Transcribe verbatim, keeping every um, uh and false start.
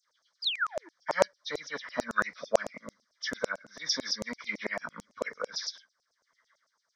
Add David Henry playing to the This Is Nicky Jam playlist.